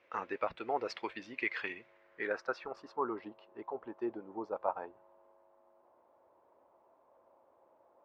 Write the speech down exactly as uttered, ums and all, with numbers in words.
Un département d'astrophysique est créé et la station sismologique est complétée de nouveaux appareils.